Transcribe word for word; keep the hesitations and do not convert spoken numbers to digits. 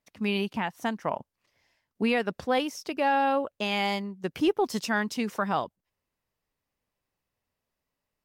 Community Cast Central. We are the place to go and the people to turn to for help.